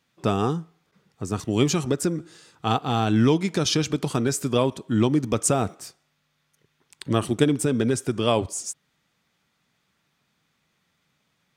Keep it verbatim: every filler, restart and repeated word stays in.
אז אנחנו רואים שאנחנו בעצם, הלוגיקה שיש בתוך ה-nested route לא מתבצעת. ואנחנו כן נמצאים ב-nested routes.